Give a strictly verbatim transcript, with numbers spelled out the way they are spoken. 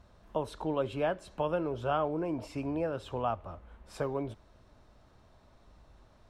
Els col·legiats poden usar una insígnia de solapa, segons